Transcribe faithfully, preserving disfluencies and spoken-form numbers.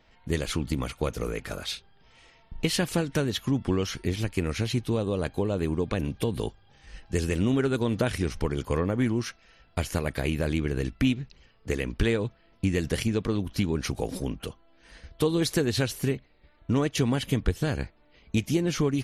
de las últimas cuatro décadas. Esa falta de escrúpulos es la que nos ha situado a la cola de Europa en todo, desde el número de contagios por el coronavirus hasta la caída libre del P I B, del empleo y del tejido productivo en su conjunto. Todo este desastre no ha hecho más que empezar y tiene su origen